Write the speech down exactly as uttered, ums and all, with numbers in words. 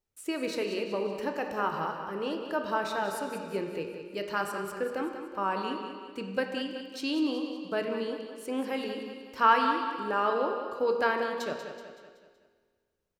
अस्य विषये बौद्धकथाः अनेकभाषासु विद्यन्ते, यथा संस्कृतं, पाली, तिब्बती, चीनी, बर्मी, सिंहली, थाई, लाओ, खोतानी च।